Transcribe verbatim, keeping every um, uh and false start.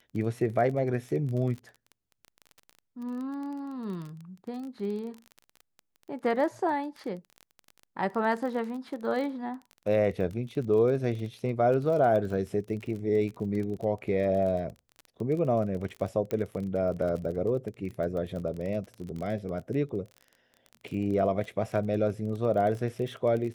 E você vai emagrecer muito. Hum, entendi. Interessante. Aí começa dia vinte e dois, né? É, dia vinte e dois, a gente tem vários horários. Aí você tem que ver aí comigo qual que é. Comigo não, né? Eu vou te passar o telefone da, da, da garota que faz o agendamento e tudo mais, a matrícula, que ela vai te passar melhorzinho os horários, aí você escolhe